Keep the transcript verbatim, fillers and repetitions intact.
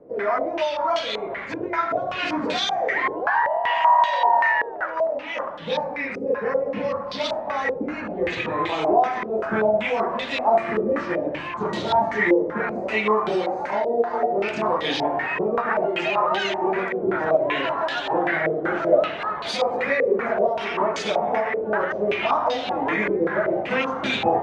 Are you all ready to be on television today? That means that very important, just by being here today, by watching this film, you are giving us permission to plaster your face and your voice all over the television. We're looking at these one really good people out here. We're going to have a good show. So today, we're going to watch a great show. We're going to for a treat. Not only are you going to be the very first people